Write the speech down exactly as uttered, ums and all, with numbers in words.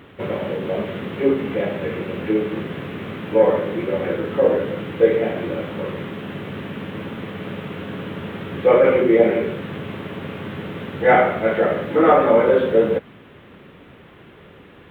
Newton can't take it from Newton, Florida. We don't have recorded them. They can't do that for you. So that would be anything. Yeah, that's right. No, no, no, it is.